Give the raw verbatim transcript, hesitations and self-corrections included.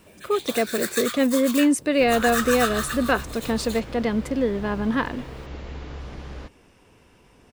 Narkotikapolitik, kan vi bli inspirerade av deras debatt och kanske väcka den till liv även här?